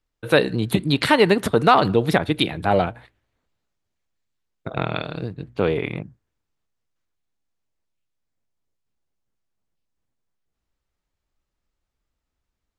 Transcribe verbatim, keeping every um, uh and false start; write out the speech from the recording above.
在你就你看见能存到，你都不想去点它了。呃，对，